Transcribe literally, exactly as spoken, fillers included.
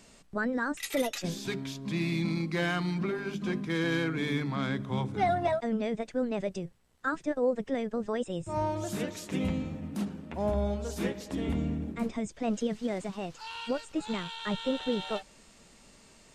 One last selection. Sixteen gamblers to carry my coffin. No, no. Oh no, that will never do. After all the global voices. On the sixteen, on the sixteen. And has plenty of years ahead. What's this now? I think we've got...